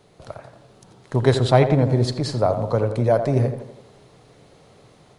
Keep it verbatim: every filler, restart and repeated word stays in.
क्योंकि सोसाइटी में फिर इसकी सजा मुकर्रर की जाती है।